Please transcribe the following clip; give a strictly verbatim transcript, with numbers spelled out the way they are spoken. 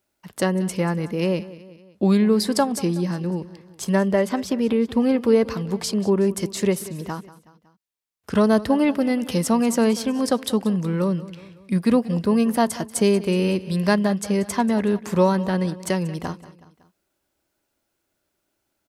받자는 제안에 대해 오일로 수정 제의한 후 지난달 삼십일일 통일부에 방북 신고를 제출했습니다. 그러나 통일부는 개성에서의 실무 접촉은 물론 육점일오 공동행사 자체에 대해 민간단체의 참여를 불허한다는 입장입니다.